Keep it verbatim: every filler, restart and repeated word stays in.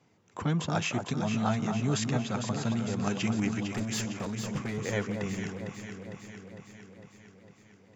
Crimes are shifting online and new scams are constantly emerging with victims falling prey every day.